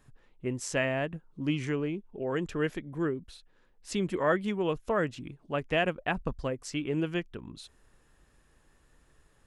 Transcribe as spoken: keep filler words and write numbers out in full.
in sad, leisurely, or in terrific groups, seem to argue a lethargy like that of apoplexy in the victims.